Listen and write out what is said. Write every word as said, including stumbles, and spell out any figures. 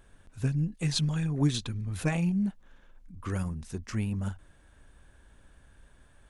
"Then is my wisdom vain?" groaned the dreamer.